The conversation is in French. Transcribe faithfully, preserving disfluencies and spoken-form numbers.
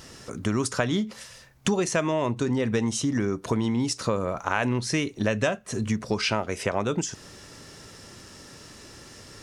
de l'Australie. Tout récemment, Anthony Albanese, le Premier ministre, a annoncé la date du prochain référendum.